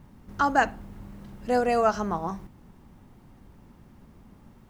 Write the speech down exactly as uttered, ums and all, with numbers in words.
เอาแบบเร็วๆอะค่ะหมอ